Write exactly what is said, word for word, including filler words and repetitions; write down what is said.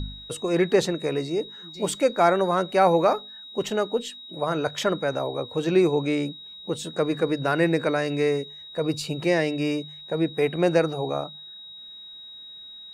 उसको इरिटेशन कह लीजिए, उसके कारण वहाँ क्या होगा, कुछ ना कुछ वहाँ लक्षण पैदा होगा, खुजली होगी, कुछ कभी कभी दाने निकल आएंगे, कभी छींकें आएंगी, कभी पेट में दर्द होगा।